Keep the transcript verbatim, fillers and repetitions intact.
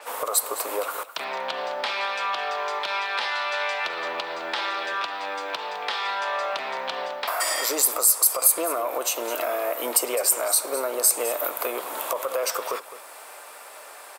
растут вверх. Жизнь спортсмена очень э, интересная, особенно если ты попадаешь в какой-то